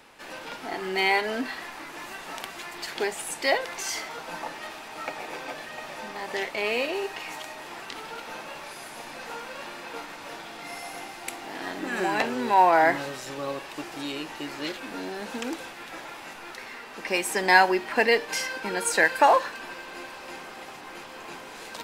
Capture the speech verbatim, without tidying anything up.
And then twist it. Another egg. And hmm. one more. Might as well put the egg, is it? Mm-hmm. Okay, so now we put it in a circle.